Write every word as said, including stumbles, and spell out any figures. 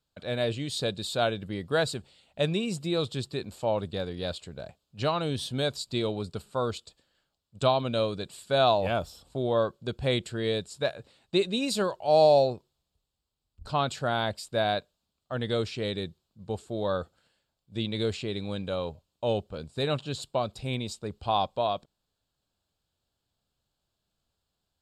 and as you said, decided to be aggressive. And these deals just didn't fall together yesterday. Jonnu Smith's deal was the first domino that fell yes. for the Patriots. That th- These are all contracts that are negotiated before the negotiating window opens. They don't just spontaneously pop up.